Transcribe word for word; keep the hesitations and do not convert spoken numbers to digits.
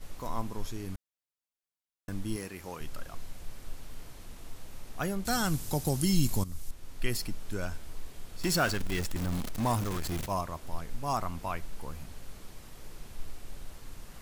Ambrosin vierihoitaja. Aion tämän koko viikon keskittyä sisäisen viestinnän mahdollisiin vaaran paikkoihin.